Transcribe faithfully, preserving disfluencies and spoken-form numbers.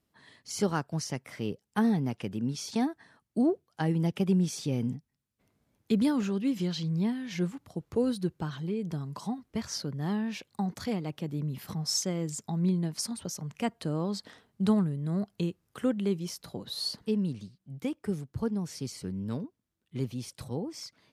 sera consacré à un académicien ou à une académicienne. Eh bien aujourd'hui, Virginia, je vous propose de parler d'un grand personnage entré à l'Académie française en mille neuf cent soixante-quatorze, dont le nom est Claude Lévi-Strauss. Émilie, dès que vous prononcez ce nom, Lévi-Strauss,